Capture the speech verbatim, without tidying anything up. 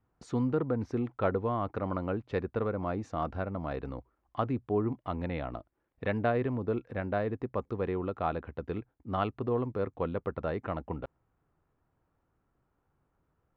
സുന്ദർബൻസിൽ കടുവാ ആക്രമണങ്ങൾ ചരിത്രപരമായി സാധാരണമായിരുന്നു, അത് ഇപ്പോഴും അങ്ങനെയാണ്. രണ്ടായിരം മുതൽ രണ്ടായിരത്തി പത്ത് വരെയുള്ള കാലഘട്ടത്തിൽ നാൽപ്പതോളം പേർ കൊല്ലപ്പെട്ടതായി കണക്കുണ്ട്.